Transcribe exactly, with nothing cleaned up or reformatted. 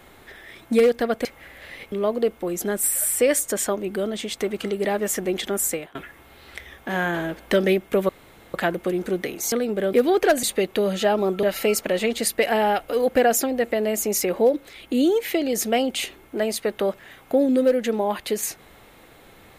E aí eu estava até... Logo depois, na sexta, salvo engano, a gente teve aquele grave acidente na Serra. Ah, também provocado por imprudência. Lembrando, eu vou trazer, o inspetor já mandou, já fez pra gente, a Operação Independência encerrou e, infelizmente, né, inspetor, com o número de mortes